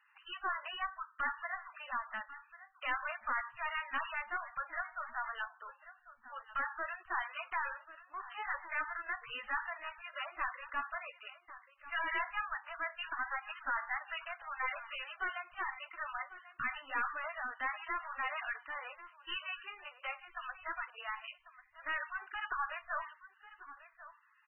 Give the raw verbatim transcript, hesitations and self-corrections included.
ही भांडे या फुटपाथवर उभी राहतात, त्यामुळे पादचाऱ्यांना याचा उपद्रव सोसावा लागतो. फुटपाथवरून चालणे टाळून मुख्य रस्त्यावरूनच ये जा करण्याची वेळ नागरिकांवर येते. शहराच्या मध्यवर्ती भागातील बाजारपेठेत होणारे फेरीवाल्यांचे अतिक्रमण आणि यामुळे रहदारीला होणारे अडथळे ही देखील नित्याची समस्या बनली आहे. नरगुंदकर भावे चौक